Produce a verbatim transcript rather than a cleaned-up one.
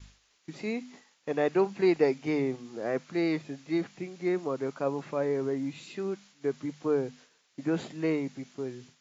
You see, and I don't play that game. I play the drifting game or the cover fire where you shoot the people, you don't slay people.